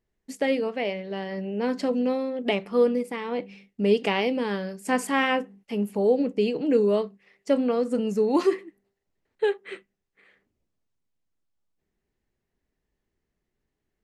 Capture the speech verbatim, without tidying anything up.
Stay có vẻ là nó trông nó đẹp hơn hay sao ấy. Mấy cái mà xa xa thành phố một tí cũng được, trông nó rừng rú.